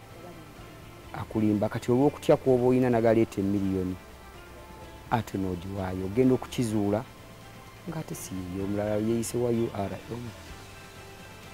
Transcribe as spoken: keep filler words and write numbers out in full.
akulimba kati olw'okutya kw'oba olina nagaleeta emiliyoni ate n'ogiwaayo ogenda okukizuula ng'ate si omulala yeeyise wa U R M.